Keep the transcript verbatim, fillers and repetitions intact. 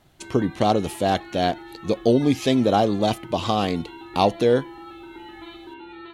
Pretty proud of the fact that the only thing that I left behind out there